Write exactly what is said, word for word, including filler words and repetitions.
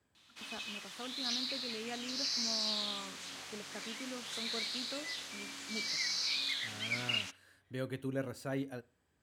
O sea, me pasó últimamente que leía libros como que los capítulos son cortitos y muchos. Ah, veo que tú le rezáis al,